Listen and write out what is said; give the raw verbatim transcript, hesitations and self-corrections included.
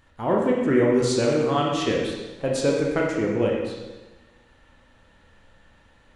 Our victory over the seven Han ships had set the country ablaze.